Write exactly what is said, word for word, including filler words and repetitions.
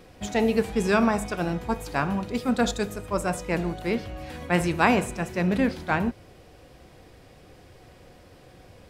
Ständige Friseurmeisterin in Potsdam und ich unterstütze Frau Saskia Ludwig, weil sie weiß, dass der Mittelstand